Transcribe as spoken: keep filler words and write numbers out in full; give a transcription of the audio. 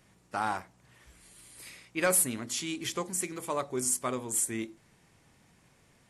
tá? Iracema, Ti, estou conseguindo falar coisas para você